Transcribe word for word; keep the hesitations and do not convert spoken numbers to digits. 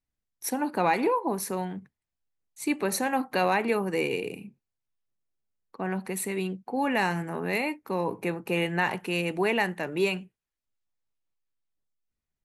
¿Son los caballos o son? Sí, pues son los caballos de con los que se vinculan, ¿no ve? Co- que, que, na- que vuelan también.